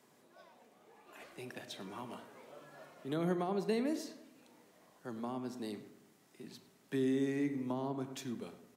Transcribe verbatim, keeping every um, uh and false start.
I think that's her mama. You know what her mama's name is? Her mama's name is Big Mama Tuba.